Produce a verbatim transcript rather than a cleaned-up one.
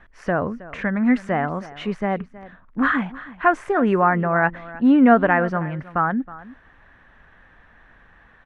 So, trimming her sails, she said, "Why, how silly you are, Nora. You know that I was only in fun."